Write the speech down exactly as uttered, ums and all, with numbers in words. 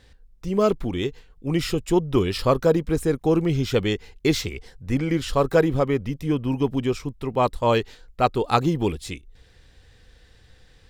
তিমারপুরে উনিশশো চোদ্দোয় সরকারি প্রেসের কর্মী হিসেবে এসে দিল্লির সরকারিভাবে দ্বিতীয় দুর্গাপুজোর সূত্রপাত হয় তা তো আগেই বলেছি